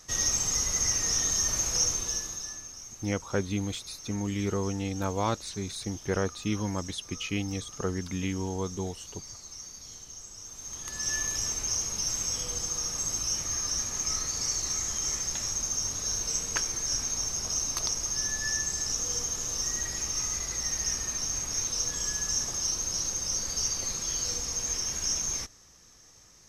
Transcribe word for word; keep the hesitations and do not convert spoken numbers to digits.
Необходимость стимулирования инноваций с императивом обеспечения справедливого доступа.